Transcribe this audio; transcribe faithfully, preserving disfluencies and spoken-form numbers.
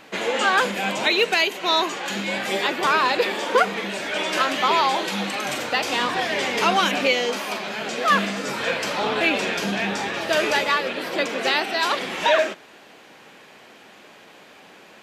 Huh? Are you baseball? I tried. I'm ball. That counts. I want his. Huh. So is that guy that just took his ass out?